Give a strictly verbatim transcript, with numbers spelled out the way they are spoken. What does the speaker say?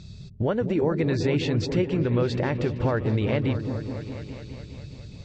One of the organizations taking the most active part in the anti